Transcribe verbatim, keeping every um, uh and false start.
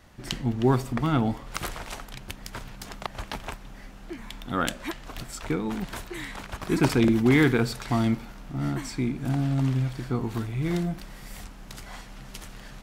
worthwhile. Alright, let's go. This is a weird ass climb. Uh, let's see, um, we have to go over here.